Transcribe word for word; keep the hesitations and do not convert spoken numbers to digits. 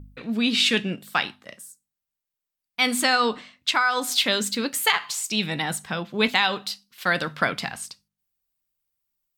we shouldn't fight this. And so Charles chose to accept Stephen as Pope without further protest.